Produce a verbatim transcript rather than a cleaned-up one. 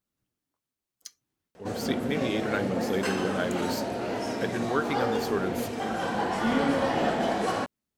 or say, maybe eight or nine months later, when I was, I'd been working on this sort of